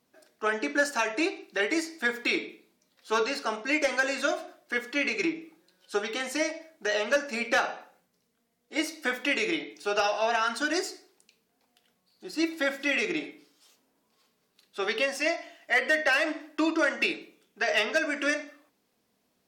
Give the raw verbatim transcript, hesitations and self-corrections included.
twenty plus thirty, that is fifty. So this complete angle is of fifty degree. So we can say the angle theta is fifty degree. So the, our answer is, you see, fifty degree. So we can say at the time two twenty, the angle between